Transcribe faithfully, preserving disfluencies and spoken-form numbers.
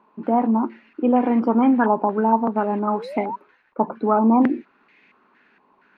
interna i l'arranjament de la teulada de la nau set, que actualment